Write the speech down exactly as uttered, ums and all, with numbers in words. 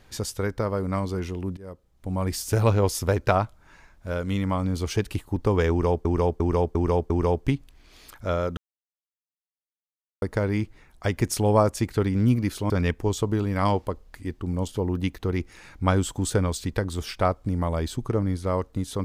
sa stretávajú naozaj, že ľudia pomaly z celého sveta, minimálne zo všetkých kútov Európy, Európy, Európy, Európy, Európy. Lekári, aj keď Slováci, ktorí nikdy v Slovensku nepôsobili, naopak je tu množstvo ľudí, ktorí majú skúsenosti tak so štátnym, ale aj súkromným zdravotníctvom.